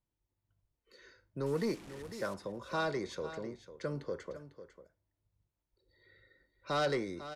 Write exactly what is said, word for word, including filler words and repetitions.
努力想从哈利手中挣脱出来。哈利